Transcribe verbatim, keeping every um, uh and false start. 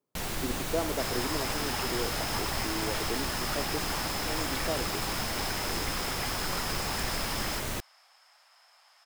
Ειδικά με τα προηγούμενα χρόνια που αποτελεί τις προσπάθειες είναι δυσάρεστες.